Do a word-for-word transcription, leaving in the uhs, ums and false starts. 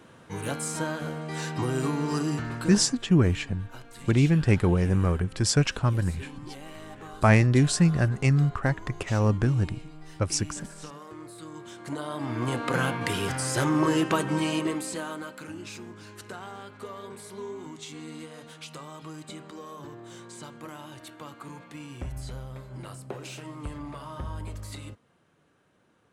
This situation would even take away the motive to such combinations by inducing an impracticability of success.